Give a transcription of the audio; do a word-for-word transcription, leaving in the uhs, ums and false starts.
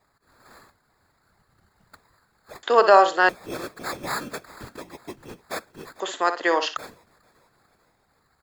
Что должна смотрешка?